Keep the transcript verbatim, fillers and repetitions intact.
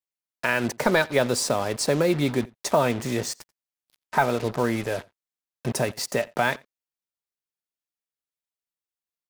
and come out the other side. So maybe a good time to just have a little breather and take a step back.